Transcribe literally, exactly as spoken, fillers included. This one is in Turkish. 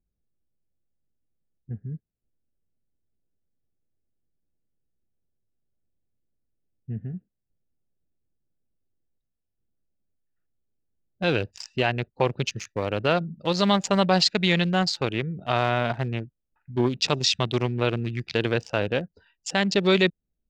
Hı hı. Hı hı. Evet, yani korkunçmuş bu arada. O zaman sana başka bir yönünden sorayım. Aaa, hani, bu çalışma durumlarını, yükleri vs. Sence böyle